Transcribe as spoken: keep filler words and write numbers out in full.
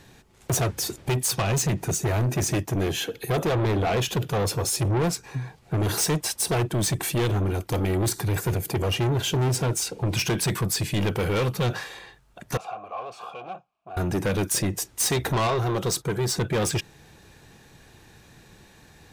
Es hat zwei Seiten. Die eine Seite ist, ja, die Armee leistet das, was sie muss. Nämlich seit zweitausendvier haben wir die Armee ausgerichtet auf die wahrscheinlichsten Einsätze, Unterstützung von zivilen Behörden. Das haben wir alles können. Und in dieser Zeit zigmal haben wir das bewiesen bei